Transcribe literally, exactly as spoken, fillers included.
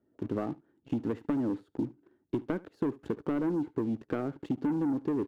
dva. Žít ve Španělsku. I tak jsou v předkládaných povídkách přítomny motivy